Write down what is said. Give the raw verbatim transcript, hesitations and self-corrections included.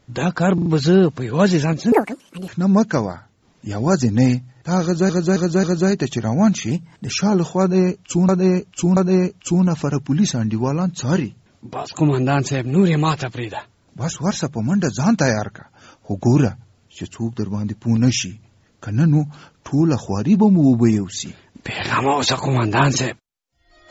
دا کار به زه په یوازې ځان څنګه وکړم؟ نه مه کوه، یوازې نه یې. ته هغه ځای ځای ځای ځای ته چې روان شي د شا له خوا د څونه د څونه د څو نفره پولیس انډیوالان څاري. بس قومندان صاحب نور یې ماته پرېږده. بس ورسه په منډه ځان تیار که، خو ګوره چې څوک در باندې پوه نه شي، که نه نو ټوله خواري به مو وبه یوسي. بېغمه اوسه قومندان صاحب.